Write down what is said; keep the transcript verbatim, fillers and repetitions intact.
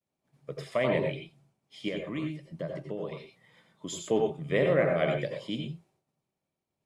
But finally, he agreed that the boy, who spoke better Arabic than he,